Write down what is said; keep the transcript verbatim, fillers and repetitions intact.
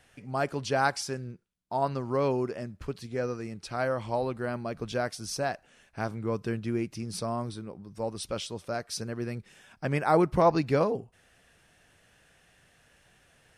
Michael Jackson on the road and put together the entire hologram Michael Jackson set. Have him go out there and do eighteen songs and with all the special effects and everything. I mean, I would probably go.